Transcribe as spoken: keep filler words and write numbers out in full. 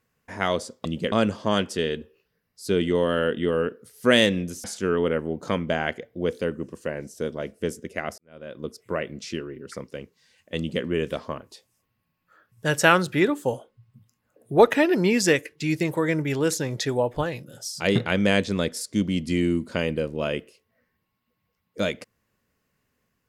house and you get unhaunted. So your your friends or whatever will come back with their group of friends to like visit the castle now that it looks bright and cheery or something, and you get rid of the haunt. That sounds beautiful. What kind of music do you think we're going to be listening to while playing this? I, I imagine like Scooby-Doo kind of like like